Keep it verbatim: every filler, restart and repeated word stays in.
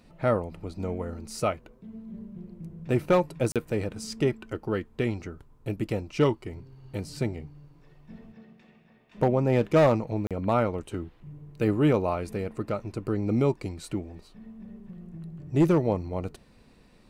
Harold was nowhere in sight. They felt as if they had escaped a great danger and began joking and singing. But when they had gone only a mile or two, they realized they had forgotten to bring the milking stools. Neither one wanted to